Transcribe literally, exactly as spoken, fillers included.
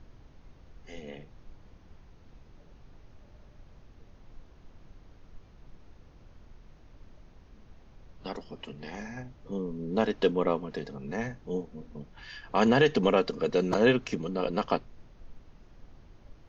えー、なるほどね。うん、慣れてもらうまでだね。うんうんうん。あ、慣れてもらうとか、だ慣れる気もな、なかった。